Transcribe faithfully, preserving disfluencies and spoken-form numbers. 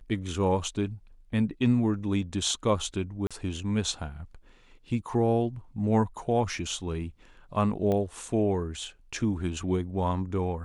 Exhausted and inwardly disgusted with his mishap, he crawled more cautiously on all fours to his wigwam door.